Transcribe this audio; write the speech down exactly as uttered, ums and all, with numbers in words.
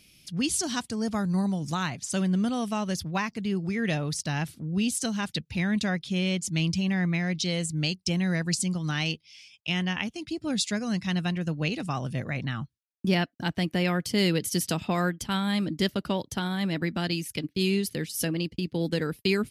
we still have to live our normal lives. So in the middle of all this wackadoo weirdo stuff, we still have to parent our kids, maintain our marriages, make dinner every single night. And uh, I think people are struggling kind of under the weight of all of it right now. Yep, I think they are too. It's just a hard time, a difficult time. Everybody's confused. There's so many people that are fearful.